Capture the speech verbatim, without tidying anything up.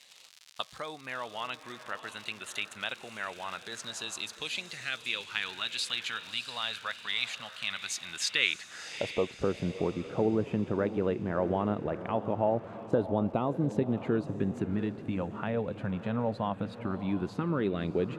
A pro-marijuana group representing the state's medical marijuana businesses is pushing to have the Ohio legislature legalize recreational cannabis in the state. A spokesperson for the Coalition to Regulate Marijuana Like Alcohol says one thousand signatures have been submitted to the Ohio Attorney General's office to review the summary language